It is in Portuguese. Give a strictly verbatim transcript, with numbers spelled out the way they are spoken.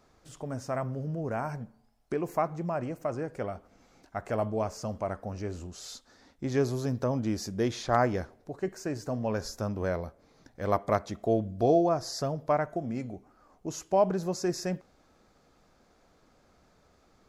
começaram a murmurar pelo fato de Maria fazer aquela, aquela boa ação para com Jesus. E Jesus então disse, deixai-a, por que, que vocês estão molestando ela? Ela praticou boa ação para comigo. Os pobres vocês sempre